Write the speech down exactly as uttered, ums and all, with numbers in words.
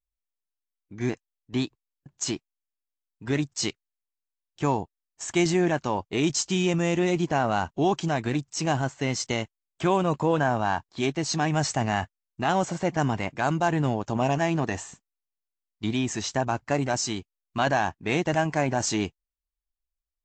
グ、リ、ッチ。グリッチ。今日、スケジューラと エイチティーエムエル エディターは大きなグリッチが発生して、今日のコーナーは消えてしまいましたが、直させたまで頑張るのを止まらないのです。リリースしたばっかりだし、まだベータ段階だし、